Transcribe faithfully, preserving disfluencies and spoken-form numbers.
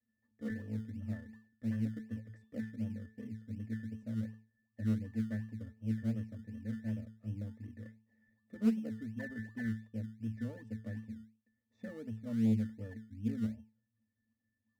They're panting hard, but I look at the expression on their face when they get to the summit, and when they get back to their hotel or something, and they've had a, a lovely day. For those of us who've never experienced the, the joys of biking, share with us one moment where you know